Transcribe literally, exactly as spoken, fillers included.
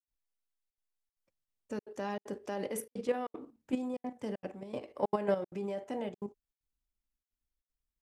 Total, total. Es que yo vine a enterarme, o bueno, vine a tener